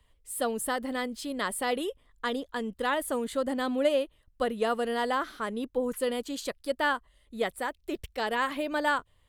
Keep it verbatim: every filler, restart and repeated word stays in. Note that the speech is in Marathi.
संसाधनांची नासाडी आणि अंतराळ संशोधनामुळे पर्यावरणाला हानी पोहोचण्याची शक्यता याचा तिटकारा आहे मला.